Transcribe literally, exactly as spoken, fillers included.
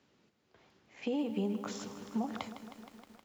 феи винкс мультфильм